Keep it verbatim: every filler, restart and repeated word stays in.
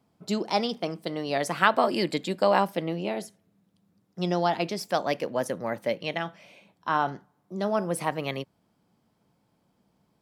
do anything for New Year's. How about you? Did you go out for New Year's? You know what? I just felt like it wasn't worth it, you know? Um, no one was having any